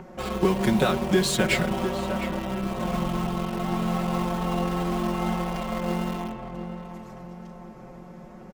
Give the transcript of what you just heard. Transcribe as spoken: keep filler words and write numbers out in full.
will conduct this session.